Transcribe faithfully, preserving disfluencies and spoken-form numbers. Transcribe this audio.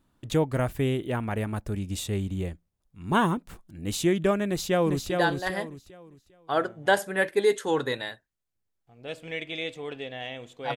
geography ya maria maturigishiirie. Map nicio indo nene cia urusi और दस minute के लिए छोड़ देना है दस मिनट के लिए छोड़ देना है उसको